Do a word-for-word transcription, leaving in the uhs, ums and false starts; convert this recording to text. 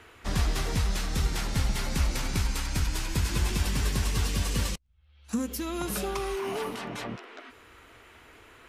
I do it for you.